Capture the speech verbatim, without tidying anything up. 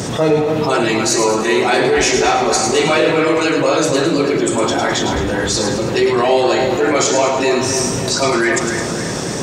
Hunting. Hunting, so they, I'm pretty sure that was, they might have went over there and buzzed, it didn't look like there was much action right there, so they were all like pretty much locked in, coming right